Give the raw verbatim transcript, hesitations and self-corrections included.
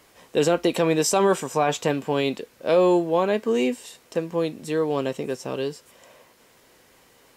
There's an update coming this summer for Flash ten point oh one, I believe? ten point oh one, I think that's how it is.